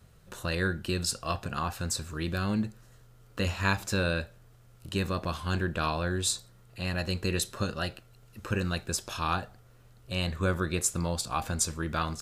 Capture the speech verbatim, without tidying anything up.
player gives up an offensive rebound, they have to give up one hundred dollars, and I think they just put like put in like this pot, and whoever gets the most offensive rebounds